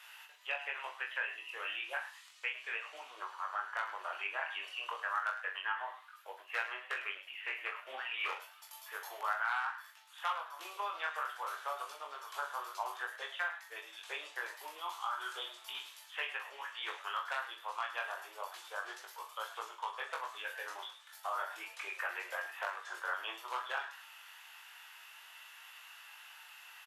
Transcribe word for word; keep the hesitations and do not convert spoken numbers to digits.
Ya tenemos fecha de inicio de liga, veinte de junio arrancamos la liga y en cinco semanas terminamos oficialmente el veintiséis de julio. Se jugará sábado, domingo, miércoles, jueves, sábado, domingo, miércoles, jueves, son once fechas, del veinte de junio al veintiséis de julio. Me lo acaban de informar ya la liga oficialmente, por eso estoy muy contento porque ya tenemos ahora sí que calendarizar los entrenamientos ya.